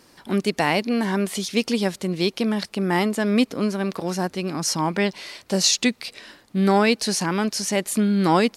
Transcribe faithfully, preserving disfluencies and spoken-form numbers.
Und die beiden haben sich wirklich auf den Weg gemacht, gemeinsam mit unserem großartigen Ensemble das Stück neu zusammenzusetzen, neu